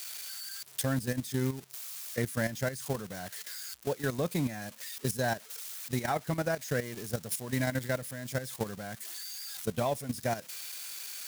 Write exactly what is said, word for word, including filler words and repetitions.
turns into a franchise quarterback, what you're looking at is that the outcome of that trade is that the 49ers got a franchise quarterback. The Dolphins got